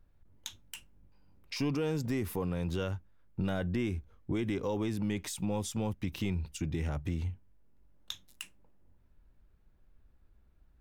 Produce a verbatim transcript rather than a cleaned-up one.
Children's Day for Naija na day wey dey always make small small pikin to dey happy.